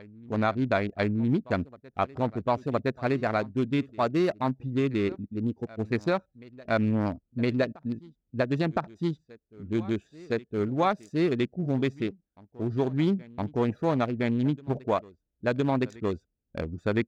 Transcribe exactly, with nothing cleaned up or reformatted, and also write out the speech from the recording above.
qu'on arrive à une à une limite. Après, on peut penser, on va peut-être aller vers la deux D, trois D, empiler les les microprocesseurs. Hem, mais la la deuxième partie de de cette loi, c'est les coûts vont baisser. Aujourd'hui, encore une fois, on arrive à une limite. Pourquoi? La demande explose. Heu, vous savez